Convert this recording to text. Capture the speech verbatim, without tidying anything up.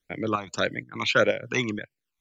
med live timing. Annars är det, det är inget mer.